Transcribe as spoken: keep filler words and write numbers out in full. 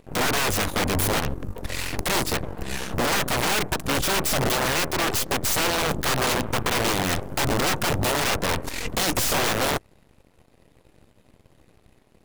Далее заходит в варп. Третье. Лока варп подключается к генератору специальным кабелем управления. Однако генератор и соловой